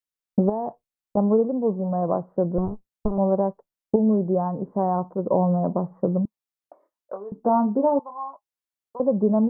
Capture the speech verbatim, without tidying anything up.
Ve ya moralim bozulmaya başladı. Tam olarak bu muydu yani iş hayatı olmaya başladım. O yüzden biraz daha böyle dinamik